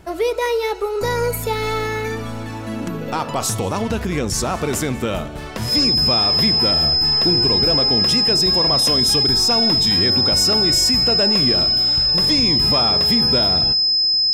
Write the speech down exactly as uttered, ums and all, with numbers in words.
Vida em abundância. A Pastoral da Criança apresenta Viva a Vida, um programa com dicas e informações sobre saúde, educação e cidadania. Viva a Vida!